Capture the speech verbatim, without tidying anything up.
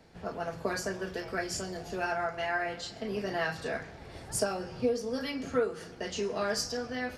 But when, of course, I lived at Graceland and throughout our marriage, and even after. So here's living proof that you are still there.